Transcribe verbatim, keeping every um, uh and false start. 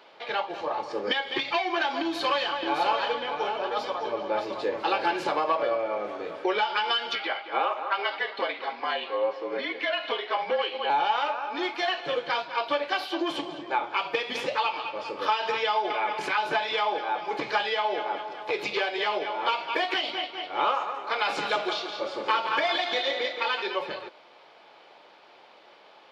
kira ko fura mais bi aw mana min sɔrɔ yan ala k'an sababa bɛ o la an k'an jija an ka kɛ tɔrika maa ye n'i kɛra tɔrika mɔgɔ ye n'i kɛra tɔrika a tɔrika sugu sugu a bɛɛ bɛ se ala ma kadiriya o zanzaliya o mutikaliya o tijaniya o a bɛɛ ka ɲi kana si lagosi a bɛɛ lajɛlen bɛ ala de nɔfɛ